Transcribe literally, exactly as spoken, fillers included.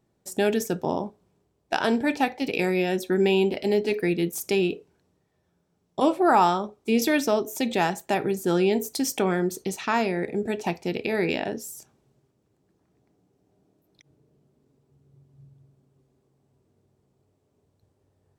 noticeable. The unprotected areas remained in a degraded state. Overall, these results suggest that resilience to storms is higher in protected areas.